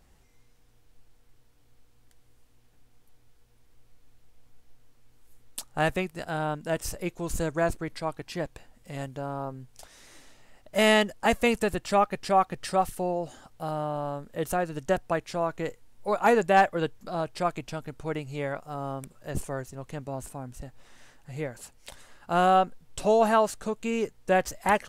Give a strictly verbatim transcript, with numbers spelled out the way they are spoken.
I think th um, that's equals to Raspberry Chocolate Chip, and um, and I think that the Chocolate Chocolate Truffle, um, it's either the Death by Chocolate, or either that or the uh, Chocolate Chunkin Pudding here, um, as far as you know, Ken Ball's Farms here. Here's um, Toll House Cookie. That's actually